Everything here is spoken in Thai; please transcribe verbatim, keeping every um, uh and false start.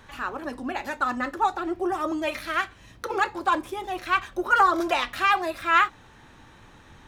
ถามว่าทำไมกูไม่แดกตอนนั้นก็เพราะตอนนั้นกูรอมึงไงคะก็มึงนัดกูตอนเที่ยงไงคะกูก็รอมึงแดกข้าวไงคะ